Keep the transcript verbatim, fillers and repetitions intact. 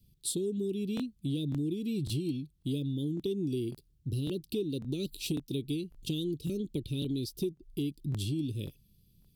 त्सो मोरिरी या मोरिरी झील या माउंटेन लेक भारत के लद्दाख क्षेत्र के चांगथांग पठार में स्थित एक झील है।